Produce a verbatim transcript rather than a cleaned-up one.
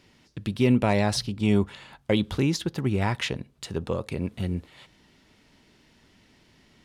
begin by asking you, are you pleased with the reaction to the book? And, and